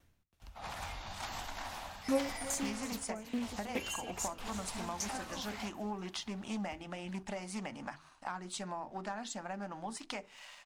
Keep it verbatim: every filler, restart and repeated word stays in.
Snizilice retko u potpunosti mogu sadržati u ličnim imenima ili prezimenima, ali ćemo u današnjem vremenu muzike